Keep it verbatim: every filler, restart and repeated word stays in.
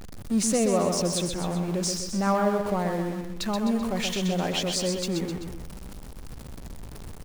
Ye say well, said Sir Palomides. Now I require you, tell me a question that I shall say to you.